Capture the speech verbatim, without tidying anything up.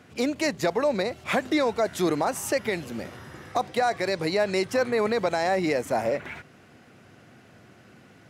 इनके जबड़ों में हड्डियों का चूरमा सेकंड्स में। अब क्या करें भैया, नेचर ने उन्हें बनाया ही ऐसा है।